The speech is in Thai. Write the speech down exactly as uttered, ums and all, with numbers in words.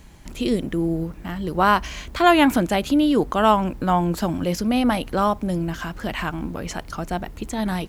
ที่อื่นดูนะหรือว่าถ้าเรายังสนใจที่นี่อยู่ก็ลองลองส่งเรซูเม่มาอีกรอบนึงนะคะเผื่อทางบริษัทเขาจะแบบพิจารณาอีก